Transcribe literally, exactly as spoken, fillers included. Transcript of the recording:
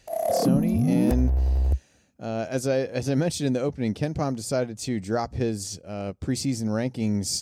Sony. And uh, as I as I mentioned in the opening, KenPom decided to drop his uh, preseason rankings